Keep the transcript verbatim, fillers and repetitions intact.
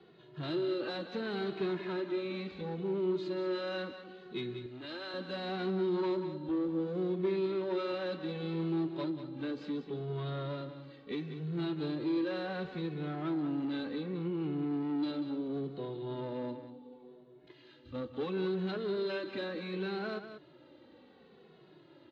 هل أتاك حديث موسى إذ ناداه ربه بالواد المقدس طوى اذهب إلى فرعون إنه طغى فقل هل لك إلى